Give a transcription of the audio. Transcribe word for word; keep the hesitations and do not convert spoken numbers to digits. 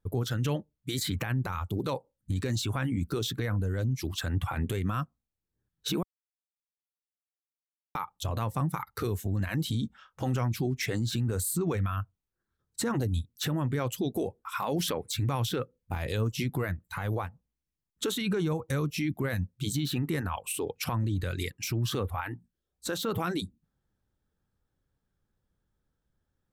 过程中，比起单打独斗，你更喜欢与各式各样的人组成团队吗？喜欢找到方法克服难题，碰撞出全新的思维吗？这样的你千万不要错过好手情报社 by L G Grand Taiwan。 这是一个由 L G Grand 笔记型电脑所创立的脸书社团，在社团里